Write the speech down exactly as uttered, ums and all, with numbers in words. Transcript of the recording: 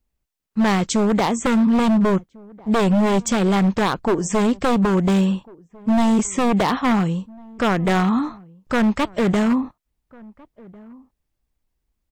Mà chú đã dâng lên bột, để người trải làm tọa cụ dưới cây bồ đề. Ni sư đã hỏi, cỏ đó, con cắt ở đâu?